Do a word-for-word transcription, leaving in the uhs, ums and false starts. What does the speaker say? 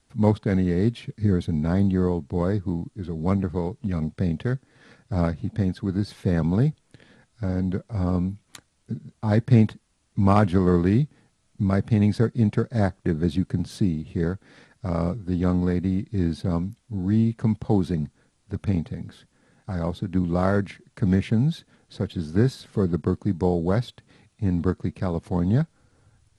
most any age. Here is a nine-year-old boy who is a wonderful young painter. Uh, he paints with his family, and um, I paint modularly. My paintings are interactive, as you can see here. Uh, the young lady is um, recomposing the paintings. I also do large commissions, such as this, for the Berkeley Bowl West in Berkeley, California.